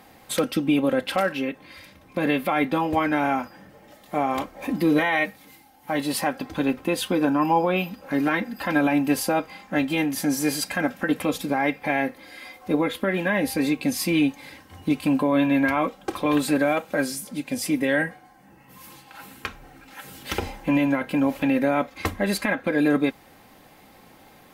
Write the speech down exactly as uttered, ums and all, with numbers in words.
so to be able to charge it. But if I don't want to uh, do that, I just have to put it this way, the normal way. I line, kind of line this up. Again, since this is kind of pretty close to the iPad, it works pretty nice. As you can see, you can go in and out, close it up, as you can see there. And then I can open it up. I just kind of put a little bit